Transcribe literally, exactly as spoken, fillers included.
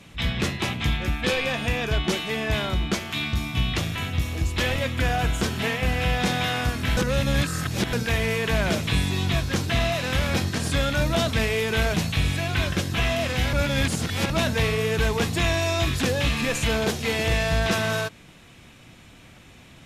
And fill your head up with him. And spill your guts in him. Sooner or later. Sooner than later. Sooner or later. Sooner than later. Sooner or later. We're doomed to kiss again.